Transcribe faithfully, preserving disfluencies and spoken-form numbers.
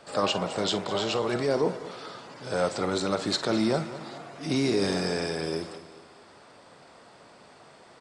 Estaba someterse a un proceso abreviado eh, a través de la Fiscalía y eh,